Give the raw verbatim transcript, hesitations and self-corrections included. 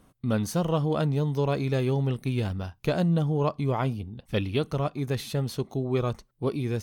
من سره أن ينظر إلى يوم القيامة كأنه رأي عين فليقرأ إذا الشمس كورت وإذا